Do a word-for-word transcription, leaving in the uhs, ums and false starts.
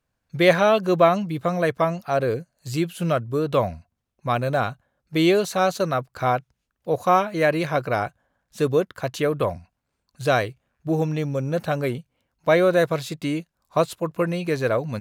बेहा गोबां बिफां-लाइफां आरो जिब-जुनादबो दं मानोना बेयो सा-सोनाब घाट अखायारिहाग्रा जोबोद खाथियाव दं, जाय बुहुमनि मोननो थाङै बाय'दायभारसिटी हटस्पटफोरनि गेजेराव मोनसे।